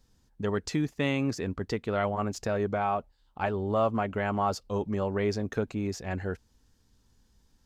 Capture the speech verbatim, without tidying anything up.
There were two things in particular I wanted to tell you about. I love my grandma's oatmeal raisin cookies and her